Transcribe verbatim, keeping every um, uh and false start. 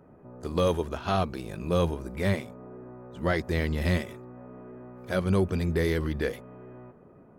The love of the hobby and love of the game is right there in your hand. Have an opening day every day.